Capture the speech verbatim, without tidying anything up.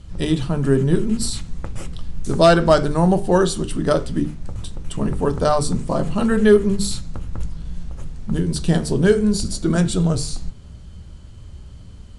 eight hundred newtons, divided by the normal force, which we got to be twenty-four thousand five hundred newtons. Newtons cancel newtons, it's dimensionless.